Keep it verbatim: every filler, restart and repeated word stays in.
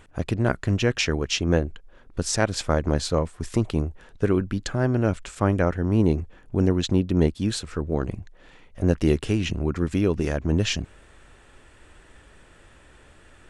I could not conjecture what she meant, but satisfied myself with thinking that it would be time enough to find out her meaning when there was need to make use of her warning, and that the occasion would reveal the admonition.